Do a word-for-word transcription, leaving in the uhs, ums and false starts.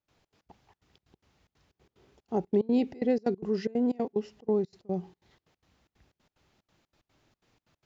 отмени перезагружение устройства